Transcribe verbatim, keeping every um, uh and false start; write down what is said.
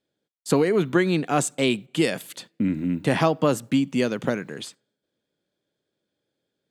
So it was bringing us a gift mm-hmm. to help us beat the other predators.